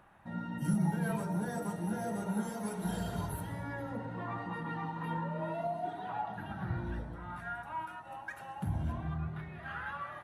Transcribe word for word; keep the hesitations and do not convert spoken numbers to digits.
You never, never, never, never, never